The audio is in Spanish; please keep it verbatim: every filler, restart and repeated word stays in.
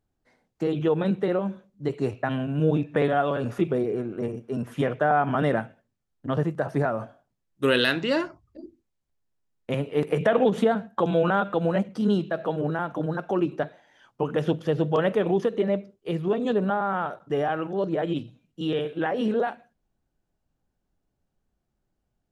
que yo me entero de que están muy pegados en, sí, pe- en en cierta manera. No sé si te has fijado. ¿Groenlandia? Eh, eh, Está Rusia como una, como una esquinita, como una, como una colita, porque su- se supone que Rusia tiene, es dueño de, una, de algo de allí. Y eh, la isla